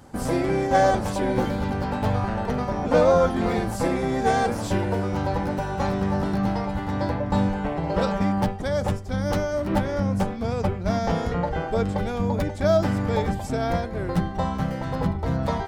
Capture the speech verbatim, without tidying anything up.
See that it's true. Lord, you can see that it's true. Well, he could pass his time around some other line, but you know he chose a space beside her.